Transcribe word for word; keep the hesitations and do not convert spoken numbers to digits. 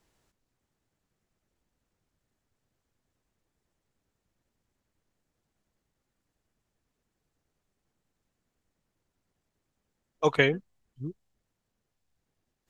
Ok. Ujú.